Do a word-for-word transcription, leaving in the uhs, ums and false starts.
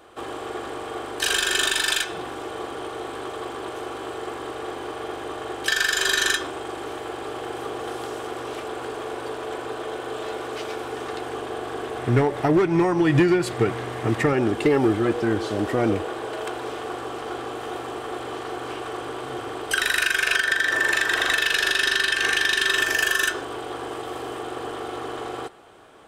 I don't, I wouldn't normally do this, but I'm trying to, the camera's right there, so I'm trying to.